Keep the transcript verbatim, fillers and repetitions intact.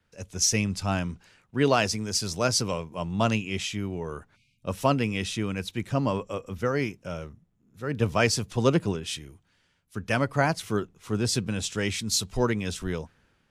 At the same time, realizing this is less of a, a money issue or a funding issue, and it's become a, a very, uh, very divisive political issue for Democrats, for, for this administration supporting Israel.